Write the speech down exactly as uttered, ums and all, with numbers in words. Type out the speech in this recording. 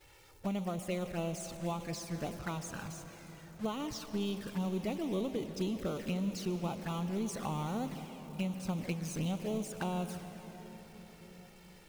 one of our therapists walk us through that process. Last week, uh, we dug a little bit deeper into what boundaries are and some examples of